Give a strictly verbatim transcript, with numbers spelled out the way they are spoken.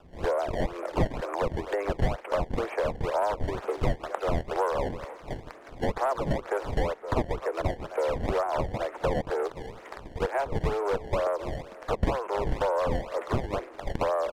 It has to do with um, proposals for agreement for